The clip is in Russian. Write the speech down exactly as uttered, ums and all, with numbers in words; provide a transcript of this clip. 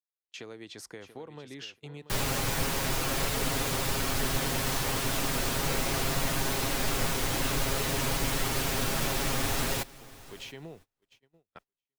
Человеческая форма лишь имитация. Почему?